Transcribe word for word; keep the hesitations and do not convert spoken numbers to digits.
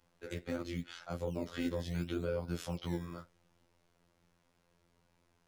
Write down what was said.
Éperdu avant d'entrer dans une demeure de fantômes.